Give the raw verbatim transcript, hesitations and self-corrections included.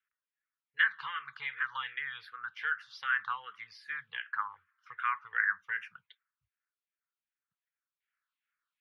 Netcom became headline news when the Church of Scientology sued Netcom for copyright infringement.